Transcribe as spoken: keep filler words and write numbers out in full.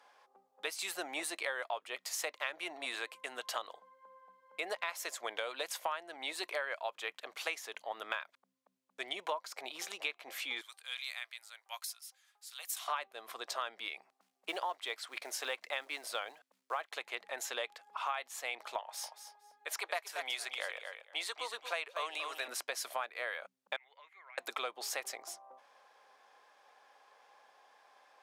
Let's use the music area object to set ambient music in the tunnel. In the assets window, let's find the music area object and place it on the map. The new box can easily get confused with earlier ambient zone boxes, so let's hide them for the time being. In objects, we can select ambient zone, right-click it and select hide same class. Let's get back to the music area. Music will be played only within the specified area and will override the global settings.